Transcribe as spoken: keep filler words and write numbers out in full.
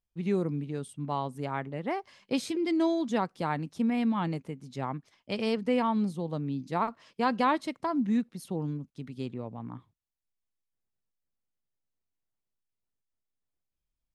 Biliyorum biliyorsun bazı yerlere. E şimdi ne olacak yani? Kime emanet edeceğim? E evde yalnız olamayacak. Ya gerçekten büyük bir sorumluluk gibi geliyor bana.